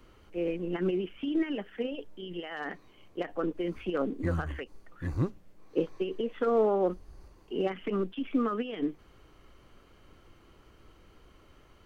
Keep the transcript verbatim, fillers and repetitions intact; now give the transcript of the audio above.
Eh, la medicina, la fe y la, la contención, los uh-huh. afectos. Uh-huh. Este, eso eh, hace muchísimo bien.